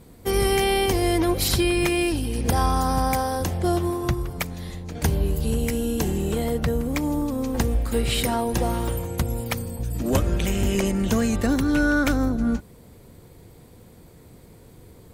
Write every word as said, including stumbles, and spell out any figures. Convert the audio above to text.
quăng lên lối đó